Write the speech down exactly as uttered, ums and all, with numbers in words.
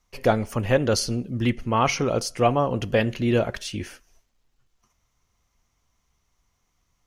Nach dem Weggang von Henderson blieb Marshall als Drummer und Bandleader aktiv.